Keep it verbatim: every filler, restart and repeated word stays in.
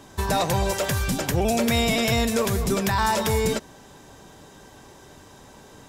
घूमे लू दुनाली